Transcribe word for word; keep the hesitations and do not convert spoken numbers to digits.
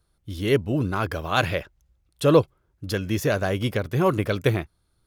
یہ بو ناگوار ہے۔ چلو جلدی سے ادائیگی کرتے ہیں اور نکلتے ہیں۔